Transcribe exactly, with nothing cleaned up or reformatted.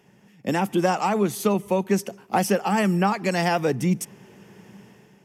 And after that, I was so focused, I said, I am not going to have a detailed